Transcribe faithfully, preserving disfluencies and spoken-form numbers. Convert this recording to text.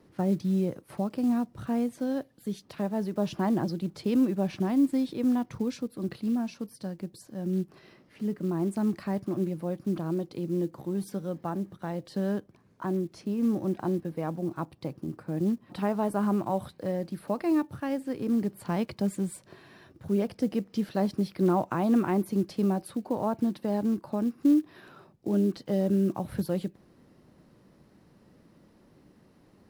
weil die Vorgängerpreise sich teilweise überschneiden. Also die Themen überschneiden sich, eben Naturschutz und Klimaschutz. Da gibt es ähm, viele Gemeinsamkeiten und wir wollten damit eben eine größere Bandbreite an Themen und an Bewerbungen abdecken können. Teilweise haben auch äh, die Vorgängerpreise eben gezeigt, dass es Projekte gibt, die vielleicht nicht genau einem einzigen Thema zugeordnet werden konnten. Und ähm, auch für solche